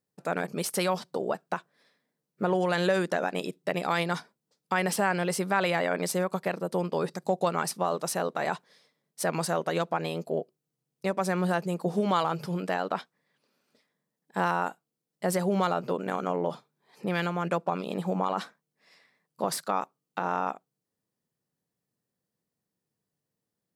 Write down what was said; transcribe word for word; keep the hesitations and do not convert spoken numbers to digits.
että mistä se johtuu, että mä luulen löytäväni itteni aina, aina säännöllisin väliajoin, niin se joka kerta tuntuu yhtä kokonaisvaltaiselta ja semmoiselta jopa, niin kuin, jopa semmoiselta niin kuin humalan tunteelta. Ää, ja se humalan tunne on ollut nimenomaan dopamiinihumala, koska ää,